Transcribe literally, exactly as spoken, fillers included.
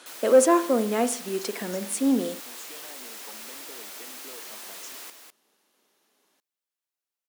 It was awfully nice of you to come and see me.